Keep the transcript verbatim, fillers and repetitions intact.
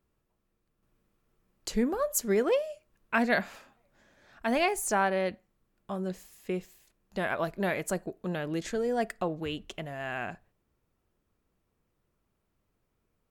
Two months? Really? I don't, I think I started on the fifth. No, like, no, it's like, no, literally like a week and a,